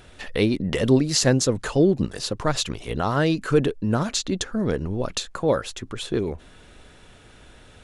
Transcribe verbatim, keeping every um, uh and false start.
A deadly sense of coldness oppressed me, and I could not determine what course to pursue.